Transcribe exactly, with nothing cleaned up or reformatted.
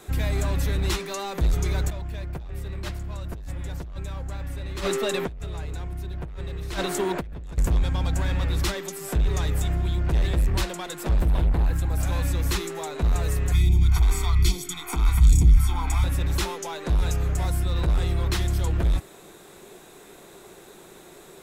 K Ultra and the Eagle Eye Vision. We got cocaine cops and the metropolitans. We got strung out raps and they always play the victim light. Now to the ground in the shadows who will kick the lights. I'm by my grandmother's grave with the city lights. Even when you gay, you're surrounded by the top flow. Eyes in my skull, still see white lies. Pain in my chest, saw close many times. So I'm wise to the small white lines. Parts of the line, you gon' get your win.